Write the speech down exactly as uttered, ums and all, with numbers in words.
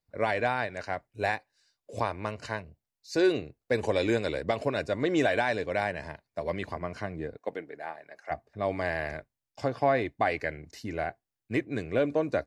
รายได้นะครับและความมั่งคั่งซึ่งเป็นคนละเรื่องกันเลยบางคนอาจจะไม่มีรายได้เลยก็ได้นะฮะแต่ว่ามีความมั่งคั่งเยอะก็เป็นไปได้นะครับเรามาค่อยๆไปกันทีละนิดหนึ่งเริ่มต้นจาก